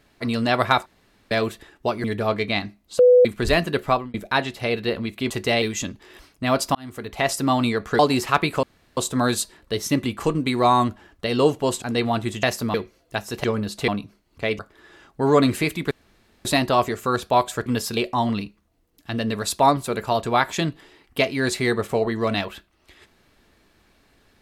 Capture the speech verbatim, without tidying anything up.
and you'll never have to think about what you're your dog again. So we've presented the problem, we've agitated it, and we've given today a solution. Now it's time for the testimony or proof. All these happy customers, they simply couldn't be wrong. They love Buster and they want you to testimony. That's the join us too. Okay, we're running fifty percent off your first box for this only. And then the response or the call to action, get yours here before we run out.